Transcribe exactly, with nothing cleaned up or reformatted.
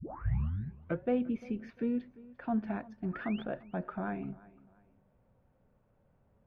A baby seeks food, contact, and comfort by crying.